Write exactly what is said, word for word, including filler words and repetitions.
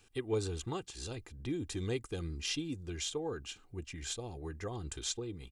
It was as much as I could do to make them sheathe their swords, which you saw were drawn to slay me.